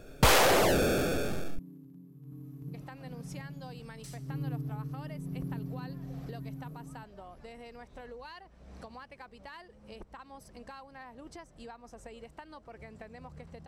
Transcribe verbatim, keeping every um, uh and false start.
que están denunciando y manifestando los trabajadores es tal cual lo que está pasando. Desde nuestro lugar, como ATE Capital, estamos en cada una de las luchas y vamos a seguir estando porque entendemos que este